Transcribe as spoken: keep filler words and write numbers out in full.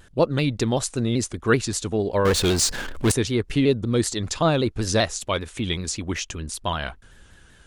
What made Demosthenes the greatest of all orators was that he appeared the most entirely possessed by the feelings he wished to inspire.